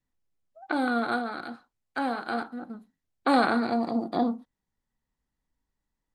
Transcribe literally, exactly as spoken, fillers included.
ờ ờ ờ ờ ờ ờ ờ ờ ờ ờ.